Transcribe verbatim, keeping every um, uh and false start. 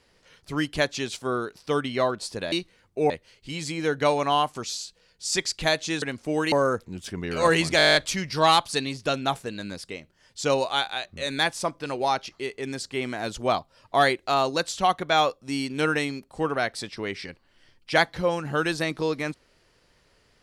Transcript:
three catches for thirty yards today. Or he's either going off for six catches and forty, or it's gonna be or he's got two drops and he's done nothing in this game. So I, I and that's something to watch in this game as well. All right, uh, let's talk about the Notre Dame quarterback situation. Jack Coan hurt his ankle against